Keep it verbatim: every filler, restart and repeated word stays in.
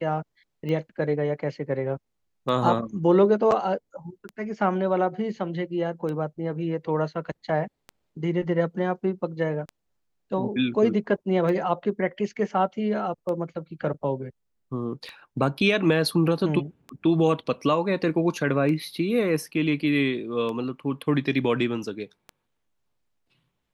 क्या रिएक्ट करेगा या कैसे करेगा। हाँ हाँ आप बोलोगे तो आ, हो सकता है कि सामने वाला भी समझे कि यार कोई बात नहीं, अभी ये थोड़ा सा कच्चा है, धीरे धीरे अपने आप ही पक जाएगा। तो कोई बिल्कुल। दिक्कत नहीं है भाई, आपकी प्रैक्टिस के साथ ही आप मतलब कि कर पाओगे। हम्म। बाकी यार मैं सुन रहा था तू हम्म। तू बहुत पतला हो गया, तेरे को कुछ एडवाइस चाहिए इसके लिए कि अ, मतलब थो, थोड़ी तेरी बॉडी बन सके।